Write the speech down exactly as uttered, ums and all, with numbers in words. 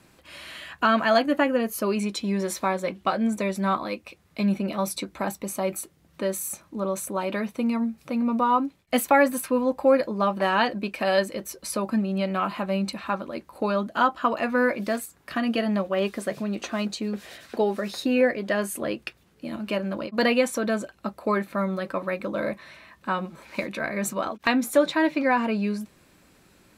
Um, I like the fact that it's so easy to use as far as like buttons. There's not like anything else to press besides this little slider thingam thingamabob. As far as the swivel cord, love that because it's so convenient not having to have it like coiled up. However, it does kind of get in the way because like when you're trying to go over here, it does like, you know, get in the way. But I guess so does a cord from like a regular um, hairdryer as well. I'm still trying to figure out how to use